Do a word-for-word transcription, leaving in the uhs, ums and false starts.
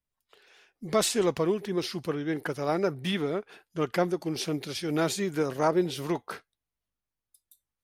Va ser la penúltima supervivent catalana viva del camp de concentració nazi de Ravensbrück.